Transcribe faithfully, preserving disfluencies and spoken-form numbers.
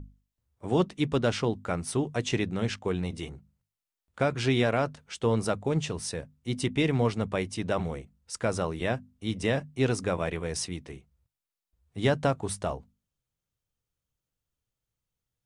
Вот и подошел к концу очередной школьный день. «Как же я рад, что он закончился, и теперь можно пойти домой», — сказал я, идя и разговаривая с Витой. «Я так устал».